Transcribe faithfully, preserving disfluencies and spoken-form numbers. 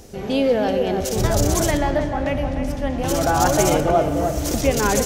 தீவிரவாதிகள் எனக்கு ஊரில் இல்லாத பொண்டாட்டி என்னோட ஆசை ஏதோ அது இப்போ நான்